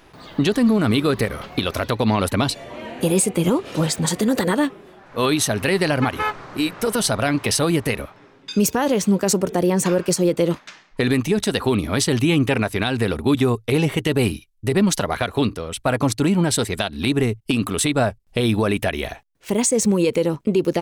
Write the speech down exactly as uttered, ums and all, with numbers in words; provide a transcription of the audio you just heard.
Yo tengo un amigo hetero y lo trato como a los demás. ¿Eres hetero? Pues no se te nota nada. Hoy saldré del armario y todos sabrán que soy hetero. Mis padres nunca soportarían saber que soy hetero. El veintiocho de junio es el Día Internacional del Orgullo L G T B I. Debemos trabajar juntos para construir una sociedad libre, inclusiva e igualitaria. Frases muy hetero, diputada.